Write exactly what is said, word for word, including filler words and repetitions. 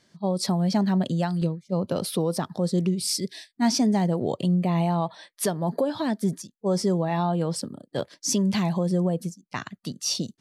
然后成为像他们一样优秀的所长或是律师，那现在的我应该要怎么规划自己，或是我要有什么的心态，或是为自己打底气？